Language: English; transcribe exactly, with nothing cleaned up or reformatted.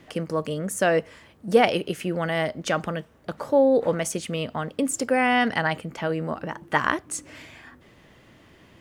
in blogging. So yeah, if you want to jump on a, a call or message me on Instagram and I can tell you more about that.